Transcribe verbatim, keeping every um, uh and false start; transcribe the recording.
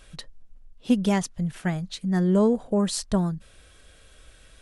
he gasped in French in a low, hoarse tone.